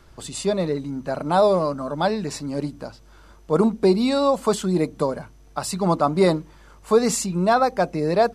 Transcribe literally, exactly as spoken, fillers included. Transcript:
posición en el internado normal de señoritas. Por un periodo fue su directora, así como también fue designada catedrática